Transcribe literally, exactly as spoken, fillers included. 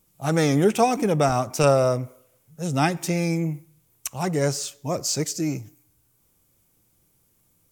I mean, you're talking about, uh, this is nineteen, I guess, what, sixty,